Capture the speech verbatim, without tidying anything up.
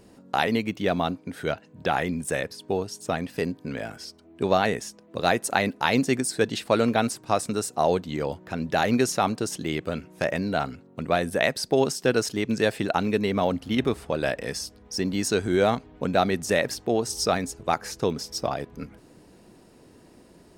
einige Diamanten für dein Selbstbewusstsein finden wirst. Du weißt, bereits ein einziges für dich voll und ganz passendes Audio kann dein gesamtes Leben verändern. Und weil selbstbewusster das Leben sehr viel angenehmer und liebevoller ist, sind diese Höher- und damit Selbstbewusstseinswachstumszeiten.